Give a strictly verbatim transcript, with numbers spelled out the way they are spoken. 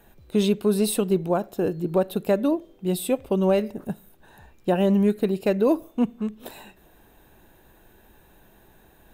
que j'ai posées sur des boîtes, des boîtes cadeaux, bien sûr, pour Noël. Il n'y a rien de mieux que les cadeaux.